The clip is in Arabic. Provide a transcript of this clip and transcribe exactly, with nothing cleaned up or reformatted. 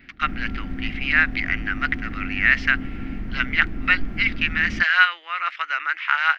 قبل توقيفها بأن مكتب الرئاسة لم يقبل التماسها ورفض منحها